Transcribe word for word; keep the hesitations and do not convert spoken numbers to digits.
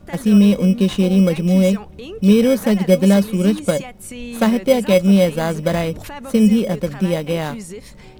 इसी में उनके शेरी मजमूए मेरो सज गदला सूरज पर साहित्य अकेडमी एजाज बराए सिंधी अदब दिया गया।